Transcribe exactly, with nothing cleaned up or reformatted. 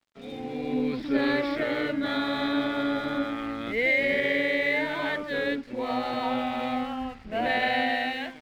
Tout ce chemin est hâte-toi vers